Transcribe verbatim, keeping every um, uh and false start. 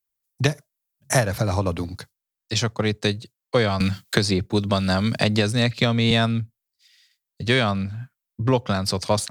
De errefele haladunk. És akkor itt egy olyan középútban nem egyeznél ki, ami ilyen egy olyan blokkláncot használ,